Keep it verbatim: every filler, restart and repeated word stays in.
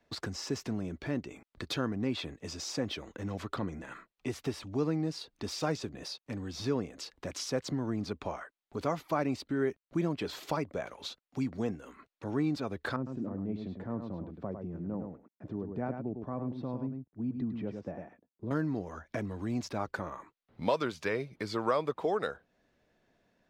was consistently impending, determination is essential in overcoming them. It's this willingness, decisiveness, and resilience that sets Marines apart. With our fighting spirit, we don't just fight battles, we win them. Marines are the constant our nation counts on to fight the unknown. And through adaptable problem solving, we do just that. Learn more at marines dot com. Mother's Day is around the corner.